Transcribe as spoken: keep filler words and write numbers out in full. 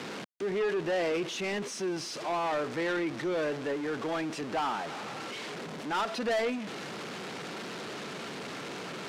If you're here today, chances are very good that you're going to die. Not today,